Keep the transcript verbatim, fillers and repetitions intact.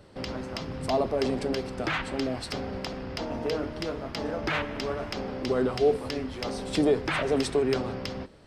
Fala pra gente onde é que tá. Deixa eu mostrar. Tem aqui, ó, na primeira parte do guarda-roupa. Guarda-roupa? Deixa eu te ver. Faz a vistoria lá.